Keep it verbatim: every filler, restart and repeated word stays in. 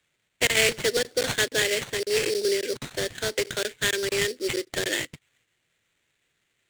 در ارتباط با خبررسانی اینگونه رخدادها به کارفرمایان وجود دارد.